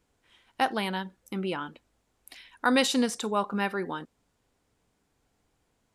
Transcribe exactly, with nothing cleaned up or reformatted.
Atlanta, and beyond. Our mission is to welcome everyone